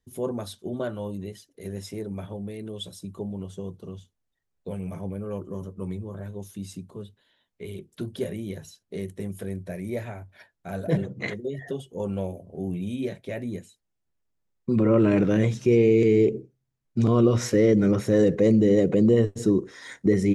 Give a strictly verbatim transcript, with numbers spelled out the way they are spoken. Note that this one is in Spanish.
formas humanoides, es decir, más o menos así como nosotros, con más o menos lo- lo- los mismos rasgos físicos, eh, ¿tú qué harías? Eh, ¿te enfrentarías a, a, a los estos o no? ¿Huirías? ¿Qué harías? Bro, la verdad es que no lo sé, no lo sé, depende, depende de su, de si